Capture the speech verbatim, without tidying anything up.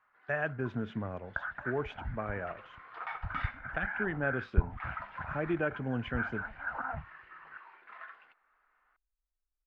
Bad business models, forced buyouts, factory medicine, high deductible insurance that